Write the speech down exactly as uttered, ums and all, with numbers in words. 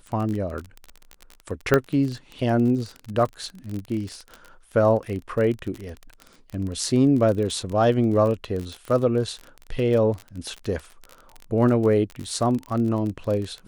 farmyard, for turkeys, hens, ducks, and geese fell a prey to it, and were seen by their surviving relatives featherless, pale, and stiff, borne away to some unknown place